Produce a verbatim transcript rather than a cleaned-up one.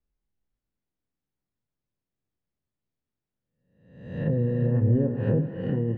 هي